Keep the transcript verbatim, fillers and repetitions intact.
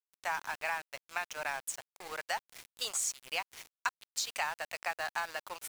a grande maggioranza curda in Siria, appiccicata, attaccata al confine